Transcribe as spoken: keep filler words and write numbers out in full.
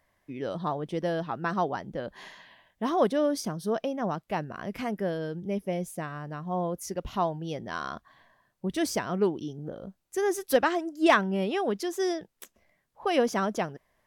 娱乐哈，我觉得好蛮好玩的。然后我就想说，哎，那我要干嘛？看个 Netflix 啊，然后吃个泡面啊，我就想要录音了。真的是嘴巴很痒哎、欸，因为我就是会有想要讲的。